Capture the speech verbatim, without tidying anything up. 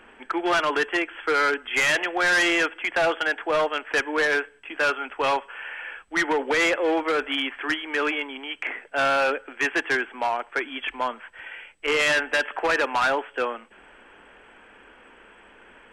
Google Analytics for January of two thousand twelve and February of two thousand twelve, we were way over the three million unique uh, visitors mark for each month, and that's quite a milestone.